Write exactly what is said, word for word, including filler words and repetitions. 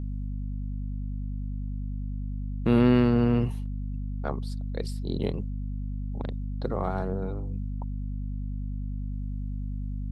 Mm, vamos a ver si yo encuentro algo.